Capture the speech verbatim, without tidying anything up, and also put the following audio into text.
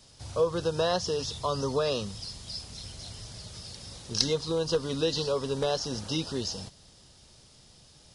over the masses on the wane? Is the influence of religion over the masses decreasing?